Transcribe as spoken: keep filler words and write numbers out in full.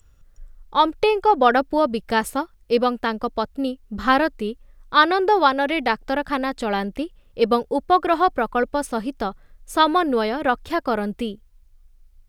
ଅମ୍ଟେଙ୍କ ବଡ଼ପୁଅ ବିକାଶ ଏବଂ ତାଙ୍କ ପତ୍ନୀ ଭାରତୀ ଆନନ୍ଦୱାନରେ ଡାକ୍ତରଖାନା ଚଳାନ୍ତି ଏବଂ ଉପଗ୍ରହ ପ୍ରକଳ୍ପ ସହିତ ସମନ୍ୱୟ ରକ୍ଷା କରନ୍ତି ।